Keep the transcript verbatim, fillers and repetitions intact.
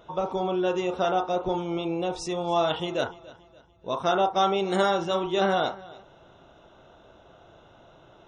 ربكم الذي خلقكم من نفس واحدة وخلق منها زوجها